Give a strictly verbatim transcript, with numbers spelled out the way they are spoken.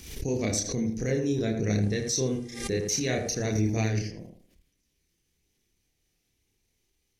povas kompreni la grandecon de tia travivaĵo.